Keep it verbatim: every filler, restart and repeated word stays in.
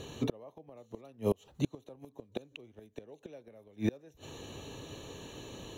su trabajo, Marat Bolaños dijo estar muy contento y reiteró que la gradualidad es